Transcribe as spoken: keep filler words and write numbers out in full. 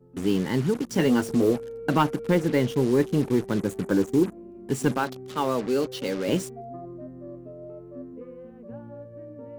and he'll be telling us more about the Presidential Working Group on Disability, the Sabat Power Wheelchair Race,